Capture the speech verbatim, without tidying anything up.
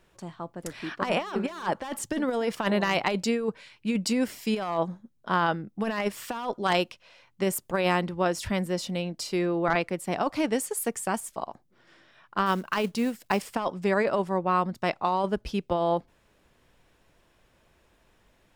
to help other people? I am. Yeah. That's been really fun. And I, I do, you do feel, um, when I felt like this brand was transitioning to where I could say, okay, this is successful. Um, I do, I felt very overwhelmed by all the people